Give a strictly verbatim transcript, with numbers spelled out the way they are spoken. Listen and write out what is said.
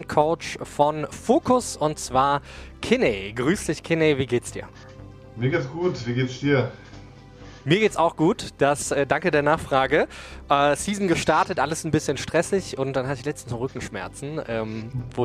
Coach von Focus und zwar Kinney. Grüß dich, Kinney, wie geht's dir? Mir geht's gut, wie geht's dir? Mir geht's auch gut, das, äh, danke der Nachfrage. Äh, Season gestartet, alles ein bisschen stressig und dann hatte ich letztens noch Rückenschmerzen, ähm, wo